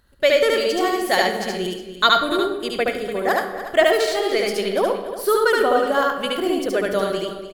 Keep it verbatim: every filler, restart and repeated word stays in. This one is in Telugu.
పెద్ద విజయాన్ని సాధించింది. అప్పుడు ఇప్పటికీ కూడా ప్రొఫెషనల్ రెజ్లింగ్లో సూపర్ బౌల్గా విక్రయించబడుతోంది.